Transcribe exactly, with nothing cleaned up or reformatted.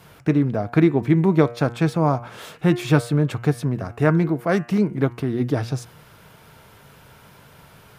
드립니다. 그리고 빈부격차 최소화해 주셨으면 좋겠습니다. 대한민국 파이팅! 이렇게 얘기하셨습니다.